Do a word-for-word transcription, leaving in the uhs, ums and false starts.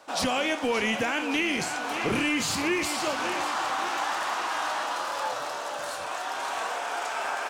جای بریدن نیست، ریش ریش شده.